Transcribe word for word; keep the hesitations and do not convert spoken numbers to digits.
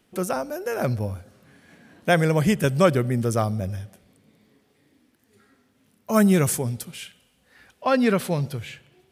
Az ámen, de nem baj. Remélem, a hited nagyobb, mint az ámened. Annyira fontos. Annyira fontos.